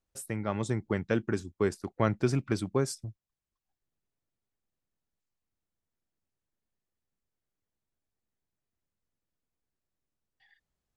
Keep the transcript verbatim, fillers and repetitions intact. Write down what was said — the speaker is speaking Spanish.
tengamos en cuenta el presupuesto. ¿Cuánto es el presupuesto?